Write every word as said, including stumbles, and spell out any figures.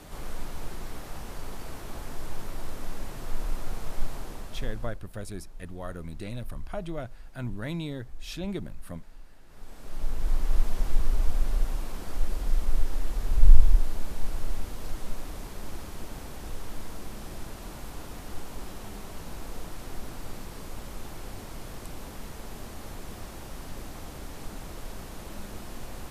Chaired by Professors Eduardo Medina from Padua and Rainier Schlingerman from